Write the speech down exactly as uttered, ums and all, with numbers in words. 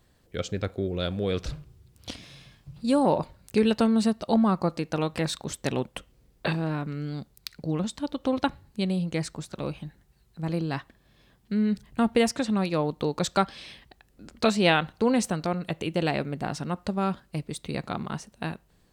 jos niitä kuulee muilta. Joo, kyllä tuommoiset omakotitalokeskustelut öö, kuulostaa tutulta ja niihin keskusteluihin välillä, mm, no pitäisikö sanoa joutuu, koska tosiaan tunnistan ton, että itsellä ei ole mitään sanottavaa, ei pysty jakamaan sitä